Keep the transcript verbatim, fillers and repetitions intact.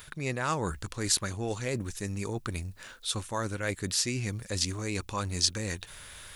It took me an hour to place my whole head within the opening, so far that I could see him as he lay upon his bed.